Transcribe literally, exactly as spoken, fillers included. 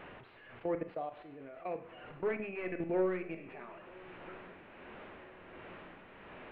for this offseason of bringing in and luring in talent?